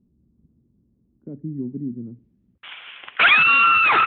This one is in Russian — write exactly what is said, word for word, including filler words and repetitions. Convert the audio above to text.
Как ее вредина.